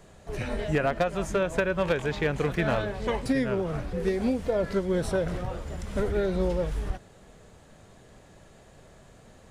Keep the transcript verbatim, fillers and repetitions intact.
Era cazul să se renoveze și într-un final. Sigur, de mult ar trebui să rezolve.